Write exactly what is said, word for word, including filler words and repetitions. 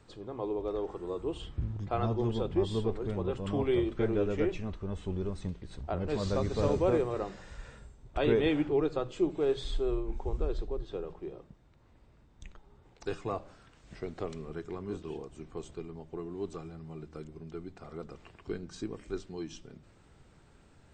წმინდა მადლობა გადავუხადო თანადგომისათვის, რომელიც მოდი რთული პერიოდში თქვენო სულიერონ სიმტკიცო. ერთმა დაგიფარებია, მაგრამ აი მე ვიტყორე წათში უკვე ეს მქონდა ესე ვთქვათ ისა რა ქვია. ეხლა ჩვენთან რეკლამის დროა, ძვირფას ტელემოყურებლებო ძალიან მალე დაგიბრუნდებით, არ გადართოთ თქვენ სიმართლეს მოისმენთ.